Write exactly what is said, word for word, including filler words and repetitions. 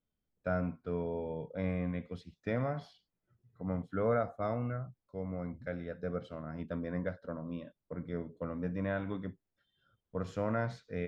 tanto en ecosistemas como en flora, fauna, como en calidad de personas y también en gastronomía, porque Colombia tiene algo que por zonas eh,